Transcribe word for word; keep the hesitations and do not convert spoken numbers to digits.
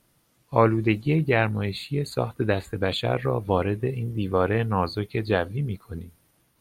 آلودگی گرمایشی ساخت دست بشر را وارد این دیواره نازک جوی میکنیم.